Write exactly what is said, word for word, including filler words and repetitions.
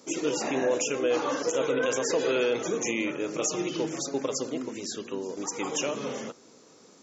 Przede wszystkim łączymy znakomite zasoby ludzi, pracowników, współpracowników Instytutu Mickiewicza.